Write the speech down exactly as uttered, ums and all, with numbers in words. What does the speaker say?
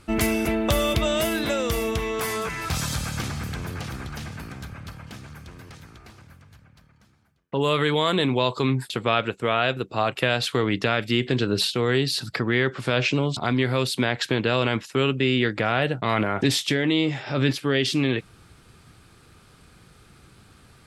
Hello, everyone, and welcome to Survive to Thrive, the podcast where we dive deep into the stories of career professionals. I'm your host, Max Mandel, and I'm thrilled to be your guide on uh, this journey of inspiration. And